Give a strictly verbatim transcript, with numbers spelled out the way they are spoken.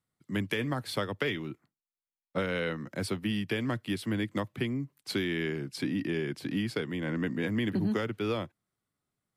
men Danmark sakker bagud. Øh, altså, vi i Danmark giver simpelthen ikke nok penge til, til, øh, til E S A, mener han, men han mener, vi mm-hmm. kunne gøre det bedre.